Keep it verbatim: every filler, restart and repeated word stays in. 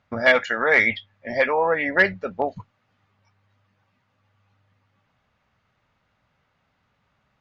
how to read and had already read the book